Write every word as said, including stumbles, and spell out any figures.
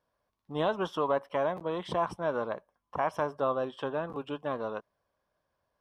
نیاز به صحبت کردن با یک شخص ندارد. ترس از داوری شدن وجود ندارد.